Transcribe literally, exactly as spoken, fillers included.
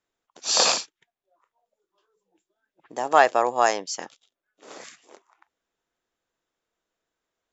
давай поругаемся